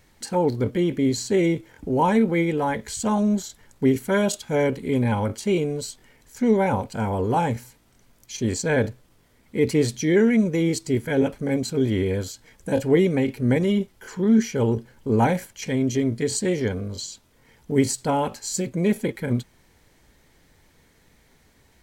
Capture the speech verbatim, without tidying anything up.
told the B B C why we like songs we first heard in our teens throughout our life. She said, "It is during these developmental years that we make many crucial, life-changing decisions. We start significant